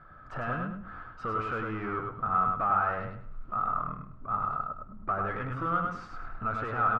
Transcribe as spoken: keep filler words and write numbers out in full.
ten. So they'll show you uh, by um, uh, by their influence, and I'll show you how